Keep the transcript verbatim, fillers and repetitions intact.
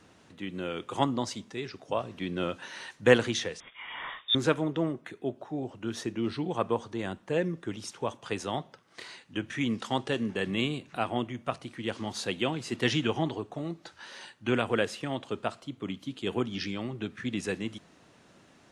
d'une grande densité, je crois, et d'une belle richesse. Nous avons donc, au cours de ces deux jours, abordé un thème que l'histoire présente depuis une trentaine d'années a rendu particulièrement saillant. Il s'est agi de rendre compte de la relation entre partis politiques et religions depuis les années